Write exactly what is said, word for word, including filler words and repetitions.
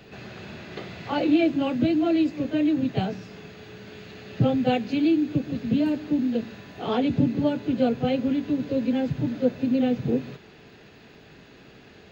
Uh, yes, North Bengal is totally with us. From Darjeeling to Kuchbihar to Alipurduar to Jalpaiguri to Uttar Dinajpur, Dakhin Dinajpur.